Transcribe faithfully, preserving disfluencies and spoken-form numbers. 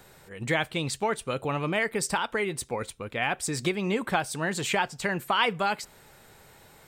And DraftKings Sportsbook, one of America's top-rated sportsbook apps, is giving new customers a shot to turn five bucks